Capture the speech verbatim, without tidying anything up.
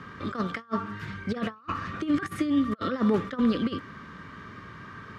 vẫn còn cao. Do đó, tiêm vaccine vẫn là một trong những biện